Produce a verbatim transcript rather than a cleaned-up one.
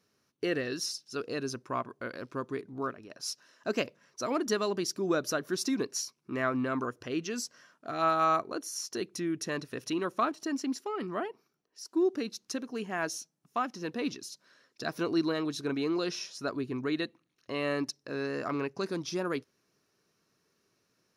It is. So it is a proper, uh, appropriate word, I guess. Okay, so I want to develop a school website for students. Now, number of pages. Uh, let's stick to ten to fifteen, or five to ten seems fine, right? School page typically has five to ten pages. Definitely language is going to be English so that we can read it. And uh, I'm going to click on generate.